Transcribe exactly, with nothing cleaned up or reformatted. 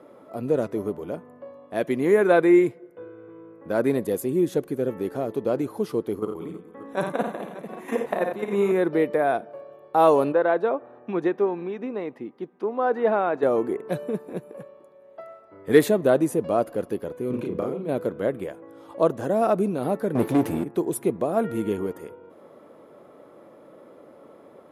अंदर आते हुए बोला, हैप्पी न्यू ईयर दादी। दादी ने जैसे ही ऋषभ की तरफ देखा तो दादी खुश होते हुए बोली, हैप्पी न्यू ईयर बेटा, आओ अंदर आ जाओ, मुझे तो उम्मीद ही नहीं थी कि तुम आज यहाँ आ जाओगे। ऋषभ दादी से बात करते करते उनके बगल में आकर बैठ गया और धरा अभी नहा कर निकली थी तो उसके बाल भीगे हुए थे।